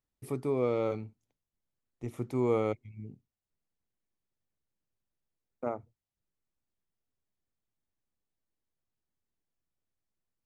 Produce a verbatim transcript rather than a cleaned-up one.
Des photos, euh, des photos, euh, ça.